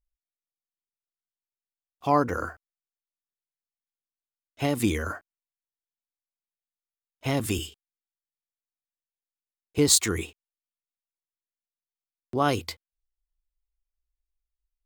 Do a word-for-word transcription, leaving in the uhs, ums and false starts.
harder, heavier, heavy, history, light,